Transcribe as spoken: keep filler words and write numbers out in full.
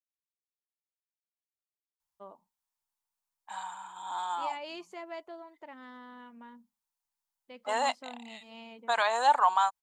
Y Ah, ahí se ve todo un trama de cómo es de- son ellos. pero es de romance.